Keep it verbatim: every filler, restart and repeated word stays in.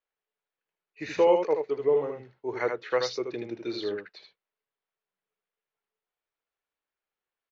He thought of the woman who had trusted in the desert.